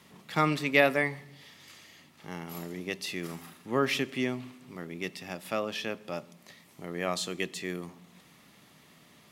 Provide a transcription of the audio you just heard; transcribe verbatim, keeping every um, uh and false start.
come together, uh, where we get to worship you, where we get to have fellowship, but where we also get to